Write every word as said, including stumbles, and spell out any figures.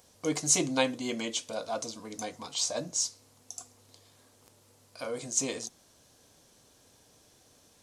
We can see the name of the image, but that doesn't really make much sense. Uh, we can see it as